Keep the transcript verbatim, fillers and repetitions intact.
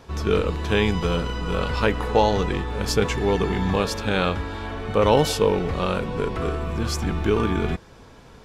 To obtain the, the high quality essential oil that we must have, but also uh, the, the, just the ability that